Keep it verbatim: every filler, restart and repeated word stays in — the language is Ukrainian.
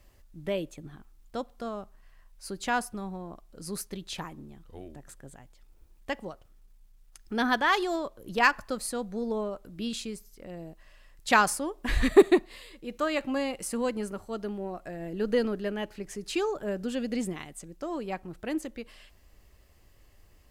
дейтинга, тобто сучасного зустрічання, oh. так сказати. Так от, нагадаю, як то все було більшість е, часу, і то, як ми сьогодні знаходимо е, людину для Netflix і chill, е, дуже відрізняється від того, як ми, в принципі,